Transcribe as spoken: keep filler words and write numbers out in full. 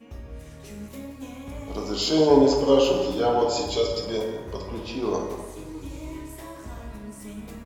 Разрешения не спрашивайте, я вот сейчас тебе подключила.